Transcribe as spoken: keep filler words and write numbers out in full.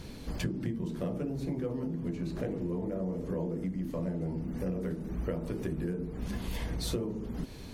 to people's confidence in government, which is kind of low now after all the E B five and, and other crap that they did. So